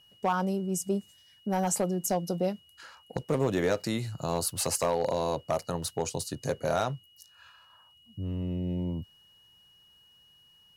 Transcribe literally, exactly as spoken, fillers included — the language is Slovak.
plány, výzvy na nasledujúce obdobie? Od prvého deviateho som sa stal partnerom spoločnosti té pé á.